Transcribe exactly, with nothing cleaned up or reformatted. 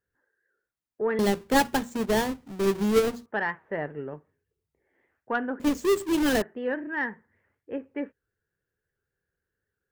o en la capacidad de Dios para hacerlo. Cuando Jesús vino a la tierra, este